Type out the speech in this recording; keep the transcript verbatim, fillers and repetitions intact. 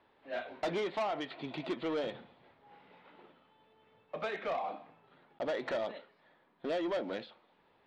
Yeah. I'll give you five if you can kick it through here. I bet you can't. I bet you can't. No, you won't, Wes.